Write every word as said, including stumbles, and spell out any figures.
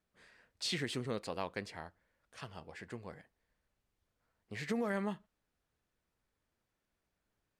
气势汹汹地走到我跟前，看看我是中国人。你是中国人吗？